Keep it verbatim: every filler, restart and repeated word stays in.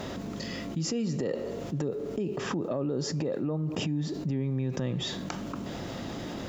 He says that the egg food outlets get long queues during mealtimes